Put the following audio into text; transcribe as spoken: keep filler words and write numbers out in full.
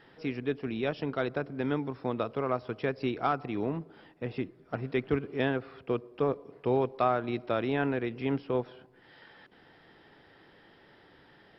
Județului Iași, în calitate de membru fondator al Asociației Atrium, Arhitecturi Totalitarian Regimes of